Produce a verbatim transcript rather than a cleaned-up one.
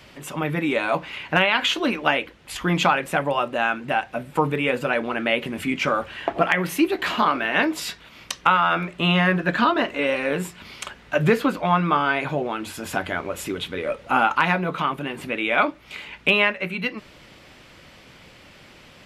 on my video, and I actually like screenshotted several of them that uh, for videos that I want to make in the future. But I received a comment, um, and the comment is, uh, this was on my, hold on just a second, let's see which video, uh, I have no confidence video, and if you didn't,